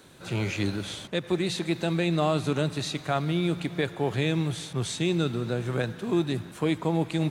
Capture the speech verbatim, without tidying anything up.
atingidos. É por isso que também nós, durante esse caminho que percorremos no Sínodo da Juventude, foi como que um